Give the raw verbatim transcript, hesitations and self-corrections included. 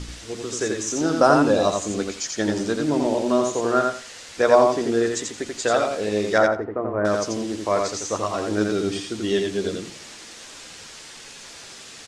Hurda serisini ben de aslında küçükken izledim ama ondan sonra devam filmleri çıktıkça e, gerçekten hayatımın bir parçası haline dönüştü diyebilirim.